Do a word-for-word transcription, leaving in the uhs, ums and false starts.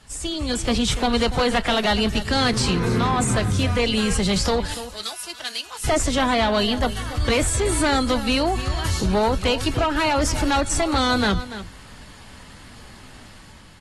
Que a gente come depois daquela galinha picante. Nossa, que delícia. Já estou... Eu não fui para nenhuma festa de Arraial ainda, precisando, viu? Vou ter que ir pro Arraial esse final de semana.